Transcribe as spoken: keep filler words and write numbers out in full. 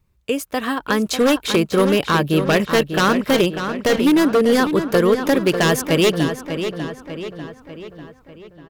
इस तरह अनछुए क्षेत्रों में आगे बढ़कर काम करें, तभी न दुनिया उत्तरोत्तर विकास करेगी।